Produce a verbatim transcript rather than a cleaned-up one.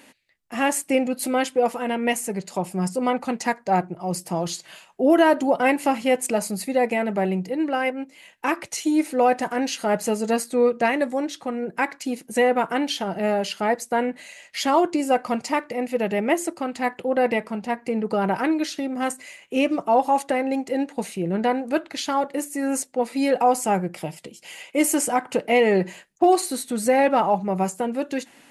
hast, den du zum Beispiel auf einer Messe getroffen hast und man Kontaktdaten austauscht. Oder du einfach jetzt, lass uns wieder gerne bei LinkedIn bleiben, aktiv Leute anschreibst, also dass du deine Wunschkunden aktiv selber anschreibst, dann schaut dieser Kontakt, entweder der Messekontakt oder der Kontakt, den du gerade angeschrieben hast, eben auch auf dein LinkedIn-Profil. Und dann wird geschaut, ist dieses Profil aussagekräftig? Ist es aktuell? Postest du selber auch mal was? Dann wird durch